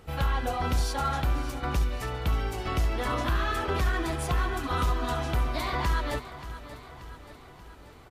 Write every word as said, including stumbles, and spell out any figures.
Follow the sun. Now I'm gonna tell my mama that I've been